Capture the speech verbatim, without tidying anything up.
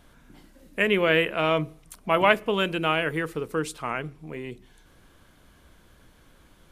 Anyway, um, my wife Belinda and I are here for the first time. We